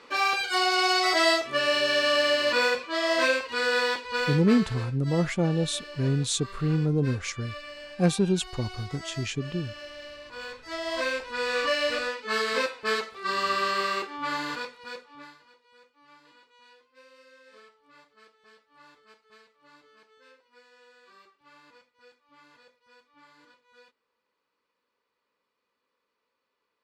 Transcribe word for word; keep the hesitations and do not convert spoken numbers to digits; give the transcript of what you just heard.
In the meantime, the Marchioness reigns supreme in the nursery, as it is proper that she should do.